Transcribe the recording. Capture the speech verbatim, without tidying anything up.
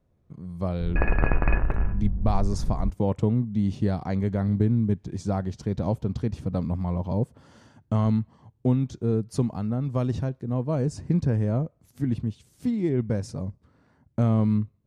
weil die Basisverantwortung, die ich hier eingegangen bin, mit ich sage, ich trete auf, dann trete ich verdammt nochmal auch auf. Ähm, und äh, zum anderen, weil ich halt genau weiß, hinterher fühle ich mich viel besser. Ähm,